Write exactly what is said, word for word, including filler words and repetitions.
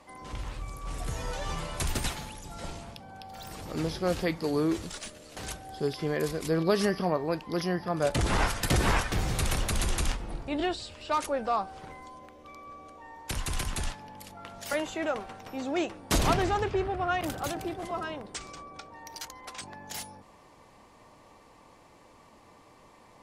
I'm just gonna take the loot so his teammate doesn't. There's legendary combat. Le legendary combat. You just shockwaved off. Try to shoot him. He's weak. Oh, there's other people behind. Other people behind.